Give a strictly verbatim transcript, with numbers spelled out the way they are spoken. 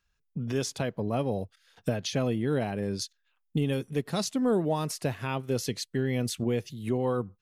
this type of level that Shelly you're at is, you know, the customer wants to have this experience with your